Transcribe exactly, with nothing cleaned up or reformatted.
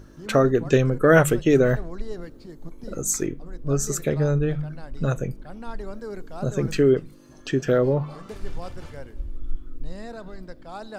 target demographic either. Let's see. What's this guy gonna do? Nothing. Nothing too too terrible.